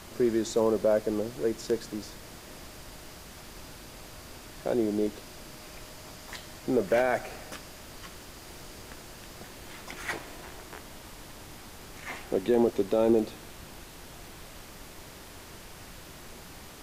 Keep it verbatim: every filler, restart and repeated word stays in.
previous owner back in the late sixties. Kind of unique. In the back, again with the diamond